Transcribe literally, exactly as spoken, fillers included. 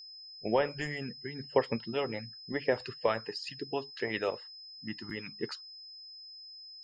When doing reinforcement learning, we have to find a suitable trade-off between expected